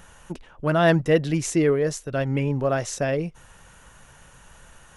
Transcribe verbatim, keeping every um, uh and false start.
When I am deadly serious that I mean what I say.